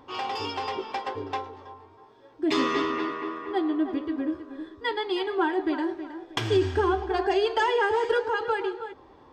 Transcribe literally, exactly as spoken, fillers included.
ನನ್ನನ್ನು ಬಿಟ್ಟು ಬಿಡು, ನನ್ನನ್ನು ಏನು ಮಾಡಬೇಡ. ಈ ಕಾಮಗಳ ಕೈಯಿಂದ ಯಾರಾದರೂ ಕಾಪಾಡಿ.